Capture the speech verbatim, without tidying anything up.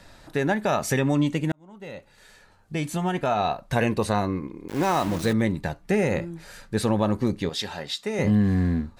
で何かセレモニー的なものででいつの間にかタレントさんがもう前面に立って、うん、でその場の空気を支配して、うん、